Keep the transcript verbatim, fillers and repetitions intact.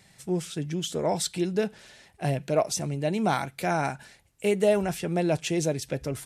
forse giusto Roskilde, eh, però siamo in Danimarca, ed è una fiammella accesa rispetto al